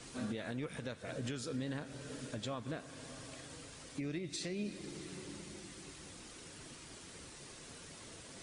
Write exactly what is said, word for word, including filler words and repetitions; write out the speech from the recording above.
بأن يحذف جزء منها؟ الجواب لا، يريد شيء